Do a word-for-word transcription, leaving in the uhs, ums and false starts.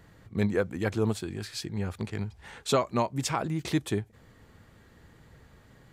Men jeg, jeg glæder mig til, at jeg skal se den i aften, Kenneth. Så når vi tager lige et klip til.